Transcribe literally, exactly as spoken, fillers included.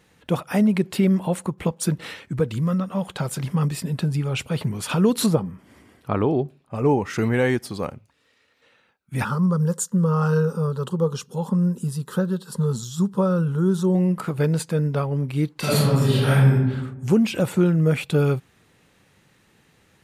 doch einige Themen aufgeploppt sind, über die man dann auch tatsächlich mal ein bisschen intensiver sprechen muss. Hallo zusammen. Hallo. Hallo, schön wieder hier zu sein. Wir haben beim letzten Mal äh, darüber gesprochen, Easy Credit ist eine super Lösung, wenn es denn darum geht, dass man sich einen Wunsch erfüllen möchte.